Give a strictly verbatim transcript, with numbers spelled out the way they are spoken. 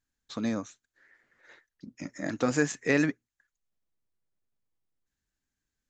Unidos. E- Entonces, él,